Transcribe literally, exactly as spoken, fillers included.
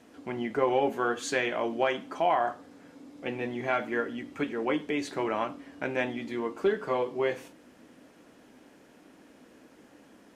when you go over, say, a white car, and then you have your you put your white base coat on, and then you do a clear coat with